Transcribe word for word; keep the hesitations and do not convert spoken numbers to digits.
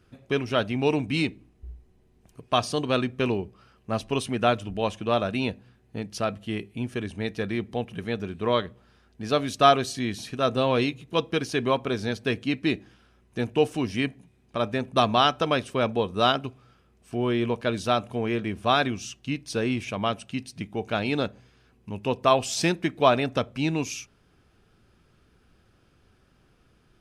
pelo Jardim Morumbi, passando ali pelo, nas proximidades do Bosque do Ararinha. A gente sabe que, infelizmente, ali o ponto de venda de droga. Eles avistaram esse cidadão aí que, quando percebeu a presença da equipe, tentou fugir para dentro da mata, mas foi abordado. Foi localizado com ele vários kits aí, chamados kits de cocaína. No total, cento e quarenta pinos.